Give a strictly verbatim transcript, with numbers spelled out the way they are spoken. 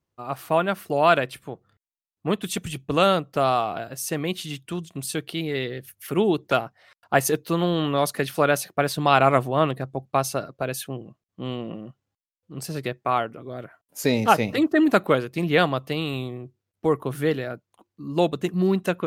a fauna e a flora, tipo, muito tipo de planta, semente de tudo, não sei o que, fruta. Aí você tô num negócio que é de floresta que parece uma arara voando, daqui a pouco passa, parece um... um não sei se é pardo agora. Sim, ah, sim. Tem, tem muita coisa, tem lhama, tem porco, ovelha, lobo, tem muita coisa.